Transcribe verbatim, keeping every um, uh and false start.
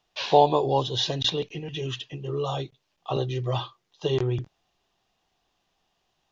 The former was essentially introduced into Lie algebra theory.